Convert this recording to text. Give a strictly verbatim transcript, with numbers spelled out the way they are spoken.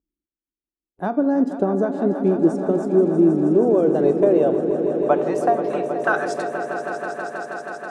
Avalanche transaction fee is considerably lower than Ethereum, but recently touched